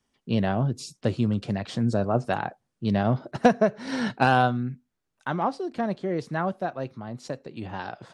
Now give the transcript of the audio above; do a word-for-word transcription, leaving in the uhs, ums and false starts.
You know, it's the human connections. I love that, you know. um, I'm also kind of curious now with that like mindset that you have,